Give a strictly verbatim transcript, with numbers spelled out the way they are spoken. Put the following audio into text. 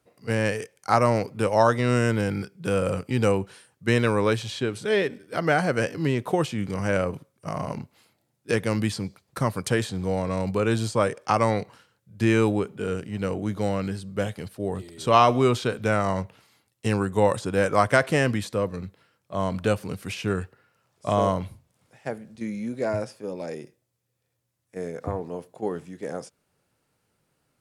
man, I don't, the arguing and the, you know, being in relationships, they, I mean, I haven't, I mean, of course you're going to have, um, there's going to be some confrontation going on, but it's just like, I don't deal with the, you know, we going this back and forth. Yeah. So I will shut down in regards to that. Like I can be stubborn, um, definitely for sure. So um, have, do you guys feel like, and I don't know, of course, if you can answer,